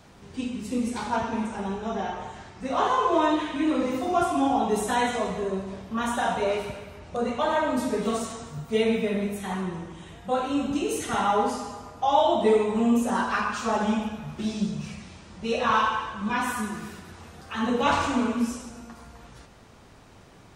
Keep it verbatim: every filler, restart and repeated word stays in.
peak between these apartments and another. The other one, you know, they focus more on the size of the master bed, but the other rooms were just very, very tiny. But in this house, all the rooms are actually big. They are massive. And the bathrooms,